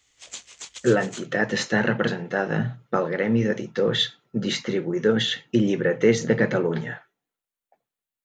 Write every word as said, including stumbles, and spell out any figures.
L'entitat està representada pel Gremi d'Editors, Distribuïdors i Llibreters de Catalunya.